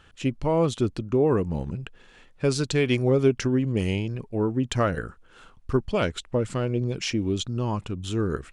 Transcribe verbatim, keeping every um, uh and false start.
She paused at the door a moment, hesitating whether to remain or retire, perplexed by finding that she was not observed.